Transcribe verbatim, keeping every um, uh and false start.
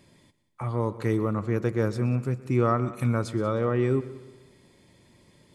Ah, ok, bueno, fíjate que hacen un festival en la ciudad de Valledupar